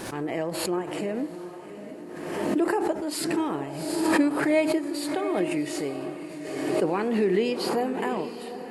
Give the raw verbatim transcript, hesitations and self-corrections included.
None else like him. Look up at the sky. Who created the stars you see? The one who leads them out